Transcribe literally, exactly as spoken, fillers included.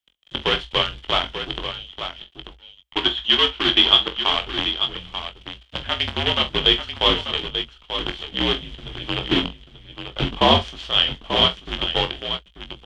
breastbone flat, breastbone flat. Put a skewer through the underpart, through the underpart, and having drawn up the legs closely, the legs closely, skewer into the middle of the and pass the same, pass the same body,